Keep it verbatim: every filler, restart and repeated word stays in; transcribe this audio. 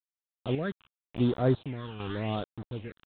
I like the ice model a lot because it